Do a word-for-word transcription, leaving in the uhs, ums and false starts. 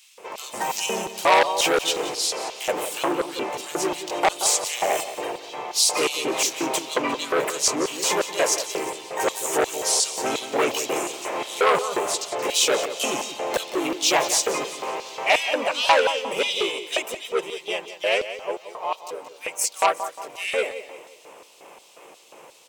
All churches and fewer people visit us and stay true to human purpose. Destiny, the fullness, the awakening. Your host, Bishop E. W. Jackson. And I am here, connected with you again today. I hope you're off to a great start for the day.